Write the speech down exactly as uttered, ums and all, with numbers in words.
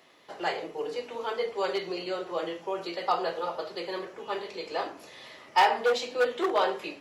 লাই আমি বলেছি two hundred two hundred million two hundred crore যেটা পাবো না কেন আপাতত এখানে আমরা টু হান্ড্রেড লিখলাম, and dash equal to one fifty.